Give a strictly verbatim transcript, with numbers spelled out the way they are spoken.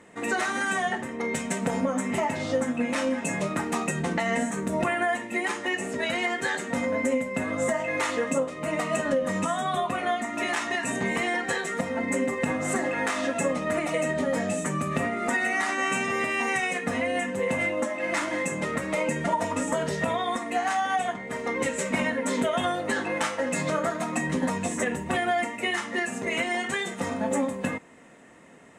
Mama passion me, and when I get this feeling, I need sexual healing. Oh, when I get this feeling, I need sexual healing. Baby, ain't holding much longer. It's getting stronger and stronger. And when I get this feeling, I want